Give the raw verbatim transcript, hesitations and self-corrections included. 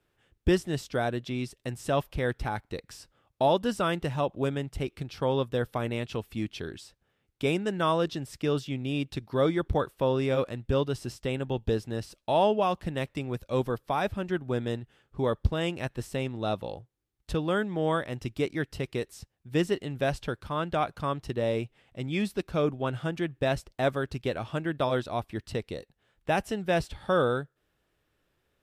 business strategies, and self-care tactics, all designed to help women take control of their financial futures. Gain the knowledge and skills you need to grow your portfolio and build a sustainable business, all while connecting with over five hundred women who are playing at the same level. To learn more and to get your tickets, visit invest her con dot com today and use the code one hundred best ever to get one hundred dollars off your ticket. That's InvestHer,